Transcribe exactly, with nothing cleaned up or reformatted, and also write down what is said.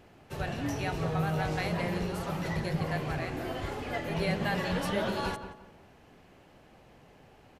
Yang merupakan rangkaian dari Newsroom ketiga kita kemarin. Kegiatan ini sudah di